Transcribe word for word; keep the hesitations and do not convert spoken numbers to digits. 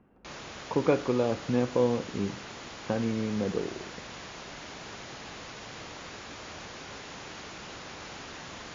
Coca-Cola Sniffer is Sunny Meadow.